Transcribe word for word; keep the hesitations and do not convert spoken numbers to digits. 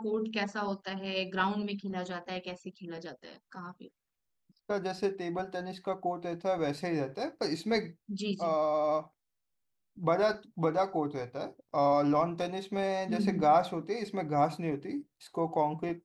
Court कैसा होता है, ग्राउंड में खेला जाता है, कैसे खेला जाता है, कहाँ पे? इसका जैसे टेबल टेनिस का कोर्ट रहता है वैसे ही रहता है, पर इसमें जी जी। आ, बड़ा बड़ा कोर्ट रहता है। लॉन टेनिस में जैसे हम्म। घास होती है, इसमें घास नहीं होती, इसको कंक्रीट